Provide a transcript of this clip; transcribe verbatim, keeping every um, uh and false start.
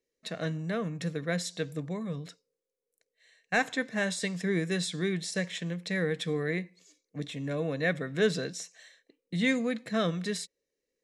unknown to the rest of the world. After passing through this rude section of territory, which no one ever visits, you would come to